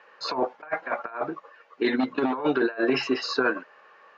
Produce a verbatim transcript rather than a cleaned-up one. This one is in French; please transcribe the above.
sont pas capables et lui demandent de la laisser seule.